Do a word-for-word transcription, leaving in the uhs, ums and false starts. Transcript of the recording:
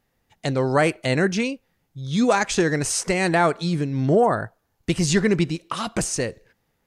and the right energy, you actually are going to stand out even more because you're going to be the opposite.